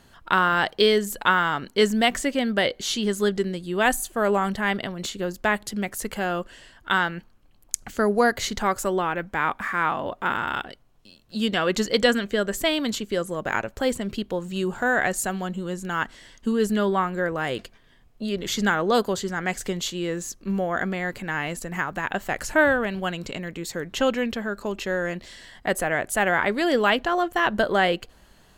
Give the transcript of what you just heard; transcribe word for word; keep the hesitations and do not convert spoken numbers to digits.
uh, is um, is Mexican, but she has lived in the U S for a long time. And when she goes back to Mexico um, for work, she talks a lot about how, uh, you know, it just, it doesn't feel the same, and she feels a little bit out of place, and people view her as someone who is not, who is no longer like, you know, she's not a local, she's not Mexican, she is more Americanized, and how that affects her and wanting to introduce her children to her culture, and et cetera, et cetera. I really liked all of that, but like,